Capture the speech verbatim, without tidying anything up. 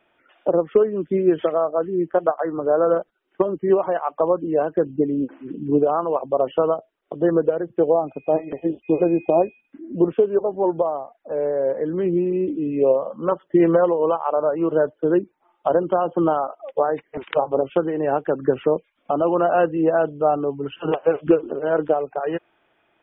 rabshooyinkii iyo shaqaaqadihii ka dhacay magaalada runtii waxay caqabad iyo hakad geliyeen guud ahaan waxbarashada hadday madaaristii qur-aanka tahay iyo iskuuladii tahay bulshadii qof walba ilmihii iyo naftii meel ula carara ayuu raadsaday arrintaasna waxay keentay waxbarashada inay hakad gasho annaguna aada iyo aad baanu bulshada reer gaalkacyo